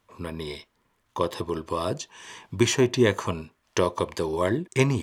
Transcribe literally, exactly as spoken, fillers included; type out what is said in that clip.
নিয়ে কথা বলবো আজ। বিষয়টি এখন টক অব দ্য ওয়ার্ল্ড। এ নিয়ে